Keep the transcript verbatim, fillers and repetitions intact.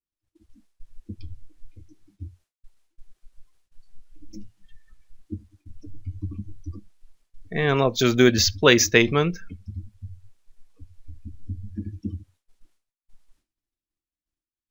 And let's just do a display statement.